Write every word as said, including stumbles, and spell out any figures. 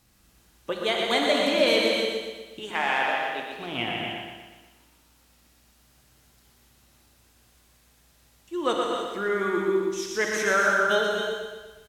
But yet when they did, he had a plan. If you look through Scripture, the